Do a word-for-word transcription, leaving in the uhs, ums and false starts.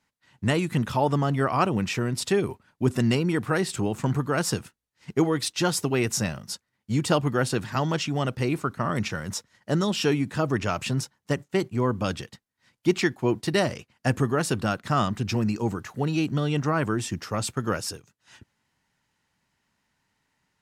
Now you can call them on your auto insurance too with the Name Your Price tool from Progressive. It works just the way it sounds. You tell Progressive how much you want to pay for car insurance, and they'll show you coverage options that fit your budget. Get your quote today at Progressive dot com to join the over twenty-eight million drivers who trust Progressive.